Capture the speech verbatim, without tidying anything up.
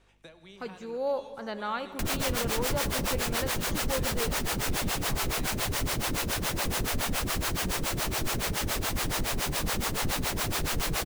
ஐயோ, அந்த நாய்க்குட்டி என்னோட ரோஜா பூச்செடி மேல சுற்றி போகுது.